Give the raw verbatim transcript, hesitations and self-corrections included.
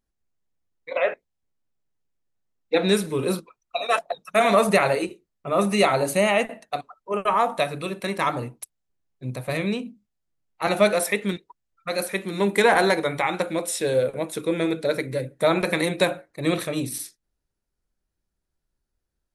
يا ابني اصبر اصبر، خلينا، انت فاهم انا قصدي على ايه؟ انا قصدي على ساعه اما القرعه بتاعت الدور التاني اتعملت، انت فاهمني؟ انا فجاه صحيت من فجاه صحيت من النوم كده، قال لك ده انت عندك ماتش ماتش قمه يوم الثلاث الجاي. الكلام ده كان امتى؟ كان يوم الخميس.